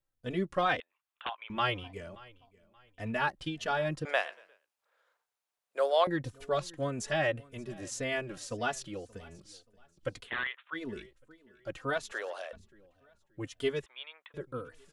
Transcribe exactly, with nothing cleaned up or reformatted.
The new pride taught me mine ego, and that teach I unto men, no longer to thrust one's head into the sand of celestial things, but to carry it freely, a terrestrial head, which giveth meaning to the earth,